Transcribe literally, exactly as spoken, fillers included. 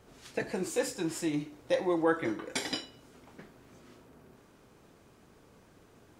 the consistency that we're working with.